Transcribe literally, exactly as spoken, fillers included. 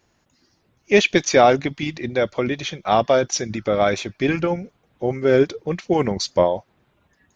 Ihr Spezialgebiet in der politischen Arbeit sind die Bereiche Bildung, Umwelt und Wohnungsbau.